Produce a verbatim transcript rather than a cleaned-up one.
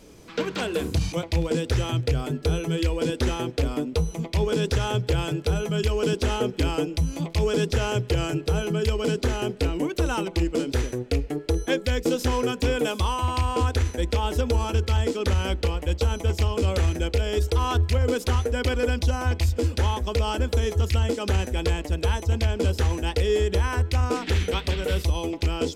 Let me tell them, where over the champion? Tell me you were the champion. Over the champion, tell me you were the champion. Over the champion, tell me you were the champion. Let me tell all the people them say, it vex the sound until them hard, because them want to cycle back, but the champion sound around the place hot. Where we stop, they better them tracks. Walk about and face just like a mad connection. That's and them the sound of idiot. Got into the sound clash.